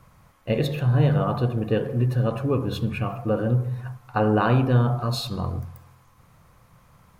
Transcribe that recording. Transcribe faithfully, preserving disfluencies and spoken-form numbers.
Er ist verheiratet mit der Literaturwissenschaftlerin Aleida Assmann.